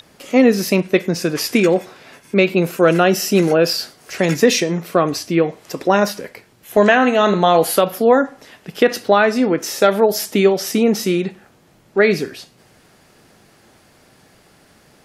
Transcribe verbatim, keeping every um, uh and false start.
and is the same thickness of the steel, making for a nice seamless transition from steel to plastic. For mounting on the model subfloor, the kit supplies you with several steel C N C'd razors.